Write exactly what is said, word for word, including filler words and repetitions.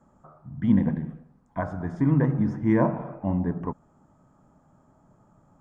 B negative, as the cylinder is here on the property.